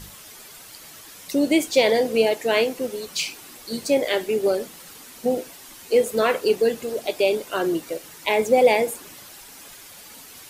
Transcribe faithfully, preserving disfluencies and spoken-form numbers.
Through this channel, we are trying to reach each and everyone who is not able to attend our meetup, as well as